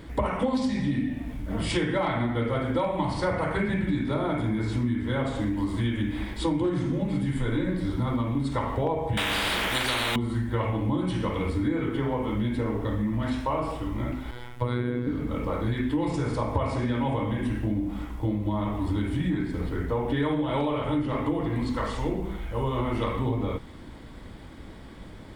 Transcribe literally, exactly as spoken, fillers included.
Para conseguir chegar, na verdade, dar uma certa credibilidade nesse universo, inclusive, são dois mundos diferentes, né? Na música pop e na música romântica brasileira, que obviamente era o caminho mais fácil, né? Para ele, na verdade, ele trouxe essa parceria novamente com, com Marcos Levi, etcétera, que é o maior arranjador de música soul, é o arranjador da